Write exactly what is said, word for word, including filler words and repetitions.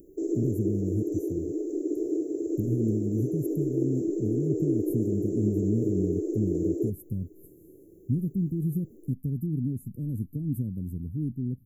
Yleensä voi olla hetkessä. Ja ohjelmalla testaa vain varmaan puolet siitä, mitä ihmisen normaali työura kestää. Meitä tuntuu siis, että olet juuri noussut alasi kansainväliselle huipulle